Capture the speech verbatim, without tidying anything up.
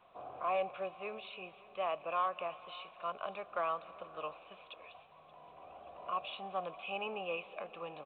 I presume she's dead, but our guess is she's gone underground with the Little Sisters. Options on obtaining the ace are dwindling.